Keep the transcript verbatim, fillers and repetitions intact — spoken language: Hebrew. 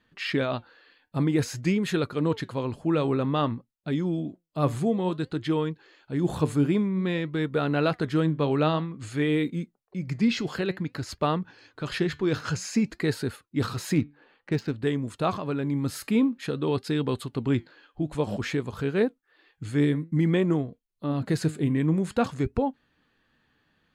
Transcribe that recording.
שהמייסדים של הקרנות שכבר הלכו לעולמם, היו, אהבו מאוד את הג'וינט, היו חברים בהנהלת הג'וינט בעולם, והקדישו חלק מכספם, כך שיש פה יחסית כסף, יחסית כסף די מובטח, אבל אני מסכים שהדור הצעיר בארצות הברית, הוא כבר חושב אחרת, וממנו הכסף איננו מובטח, ופה